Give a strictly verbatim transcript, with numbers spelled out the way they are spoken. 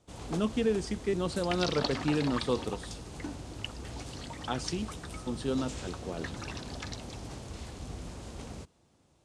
no quiere decir que no se van a repetir en nosotros. Así funciona tal cual.